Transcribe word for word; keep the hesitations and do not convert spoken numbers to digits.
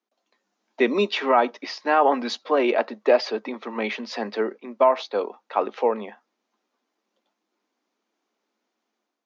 The meteorite is now on display at the Desert Information Center in Barstow, California.